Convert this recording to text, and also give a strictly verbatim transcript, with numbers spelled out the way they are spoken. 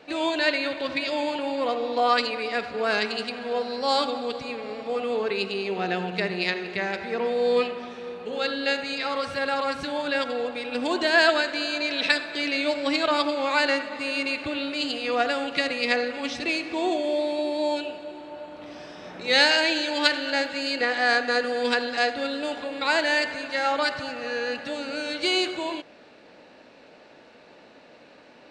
ليطفئوا نور الله بأفواههم والله متم نوره ولو كره الكافرون هو الذي أرسل رسوله بالهدى ودين الحق ليظهره على الدين كله ولو كره المشركون يا أيها الذين آمنوا هل أدلكم على تجارة تنجيكم